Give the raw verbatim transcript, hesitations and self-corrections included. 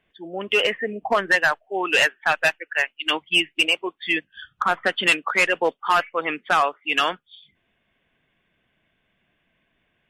umuntu esimkhonze kakhulu as South Africa. You know, he's been able to carve such an incredible path for himself, you know.